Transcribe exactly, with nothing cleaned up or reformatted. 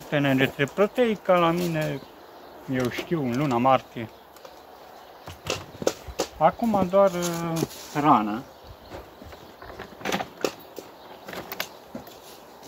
P N R Proteica la mine, eu știu, în luna martie. Acum doar uh, rană.